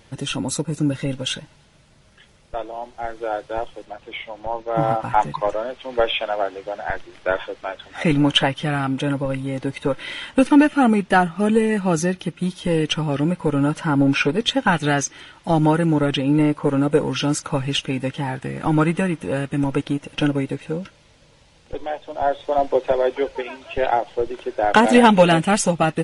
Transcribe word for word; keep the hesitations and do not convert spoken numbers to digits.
شما صبحتون بخیر باشه. سلام، عرض ادب خدمت شما و همکارانتون و شنوندگان عزیز در خدمتتون. خیلی متشکرم جناب آقای دکتر. لطفاً بفرمایید در حال حاضر که پیک چهارم کرونا تموم شده چقدر از آمار مراجعین کرونا به اورژانس کاهش پیدا کرده؟ آماری دارید به ما بگید جناب آقای دکتر؟ خدمتتون عرض کنم با توجه به این که افرادی که در قدری هم بلندتر صحبت